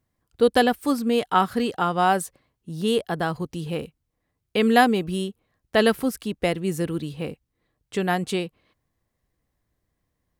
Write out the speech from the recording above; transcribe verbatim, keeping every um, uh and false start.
تو تلفظ میں آخری آواز ی ادا ہوتی ہے املا میں بھی تلفظ کی پیروی ضروری ہے چنانچہ